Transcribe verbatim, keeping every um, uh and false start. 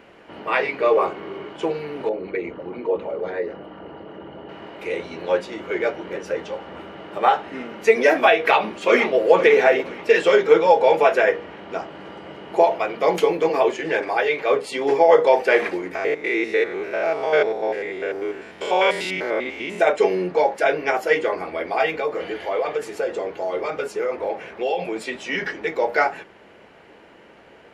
馬英九話中共未管過台灣一日，其實言外之意佢而家管緊西藏，係嘛？嗯、正因為咁，所以我哋係即係，所以佢嗰個講法就係、是、嗱，國民黨總統候選人馬英九召開國際媒體記者會啦，開始譴責中國鎮壓西藏行為。馬英九強調台灣不是西藏，台灣不是香港，我們是主權的國家。